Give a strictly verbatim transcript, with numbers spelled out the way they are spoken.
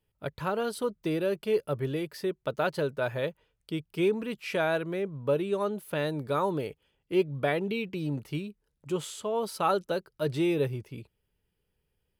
अठारह सौ तेरह के अभिलेख से पता चलता है कि कैम्ब्रिजशायर में बरी ऑन फ़ेन गाँव में एक बैंडी टीम थी जो सौ साल तक अजेय रही थी।